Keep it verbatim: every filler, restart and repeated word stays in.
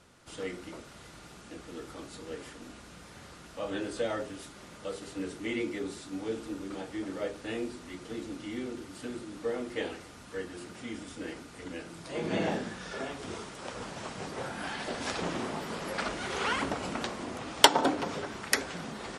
safety and for their consolation. Father, in this hour, just bless us in this meeting, give us some wisdom we might do the right things, be pleasing to you and to the citizens of Brown County. Pray this in Jesus' name. Amen. Amen. Thank you.